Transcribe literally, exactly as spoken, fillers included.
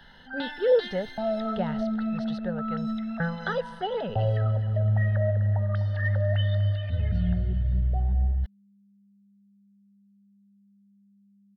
Refused it? Gasped Mister Spillikins. I say!